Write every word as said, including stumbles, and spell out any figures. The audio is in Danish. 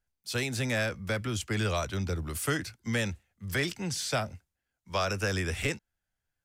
Så en ting er, hvad blev spillet i radioen, da du blev født, men hvilken sang var det, der ledte hen